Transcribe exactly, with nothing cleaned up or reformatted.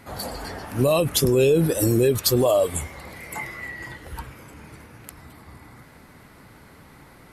Love to live and live to love.